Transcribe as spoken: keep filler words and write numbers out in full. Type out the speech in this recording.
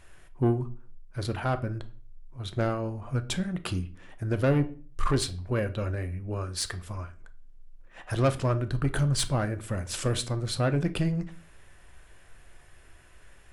who, as it happened, was now her turnkey in the very prison where Darnay was confined, had left London to become a spy in France, first on the side of the king,